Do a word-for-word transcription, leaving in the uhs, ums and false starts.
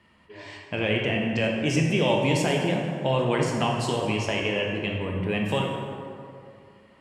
Right, and uh, is it the obvious idea, or what is not so obvious idea that we can go into? And for